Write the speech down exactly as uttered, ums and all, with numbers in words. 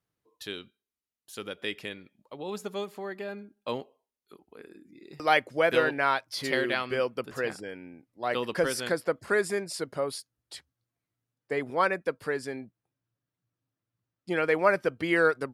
to so that they can. What was the vote for again? Oh, like whether build, or not to tear down build the, the prison, ta- like because because the prison's supposed to. They wanted the prison. You know, they wanted the beer, the